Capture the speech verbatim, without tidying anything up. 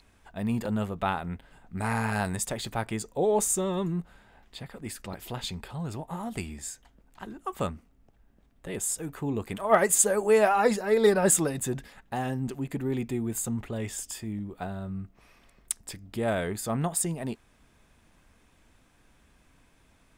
I need another baton. Man, this texture pack is awesome. Check out these like flashing colours. What are these? I love them. They are so cool looking. Alright, so we're alien isolated, and we could really do with some place to um, to go. So I'm not seeing any...